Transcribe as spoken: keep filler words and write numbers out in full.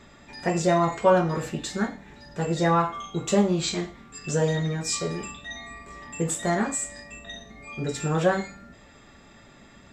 Tak działa pole morficzne, tak działa uczenie się wzajemnie od siebie. Więc teraz być może